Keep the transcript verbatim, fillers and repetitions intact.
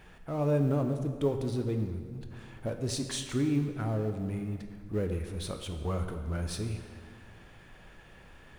Are there none of the daughters of England, at this extreme hour of need, ready for such a work of mercy?